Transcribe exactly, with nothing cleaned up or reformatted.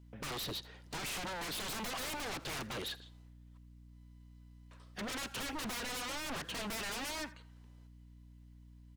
bases. They're shooting missiles on their own military bases. And we're not talking about Iran, we're talking about Iraq.